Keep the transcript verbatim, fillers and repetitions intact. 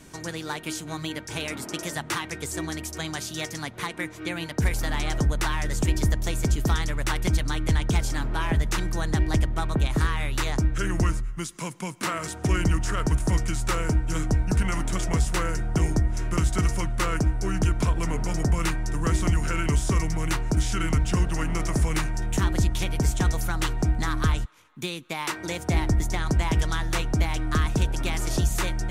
don't really like her, she want me to pay her just because I pipe her. Can someone explain why she acting like Piper? There ain't a purse that I ever would buy her. The street just the place that you find her. If I touch a mic then I catch it on fire. The team going up like a bubble, get higher, yeah. Hanging with Miss Puff Puff Pass, playing your trap, what the fuck is that? Yeah, you can never touch my swag, no. Better stay the fuck back, or you get popped like my bubble buddy. The rest on your head ain't no subtle money. This shit ain't a joke, there ain't nothing funny. Try but you can't get the struggle from me. Nah, I did that, live that, this down bag on my leg bag. I hit the gas and she sit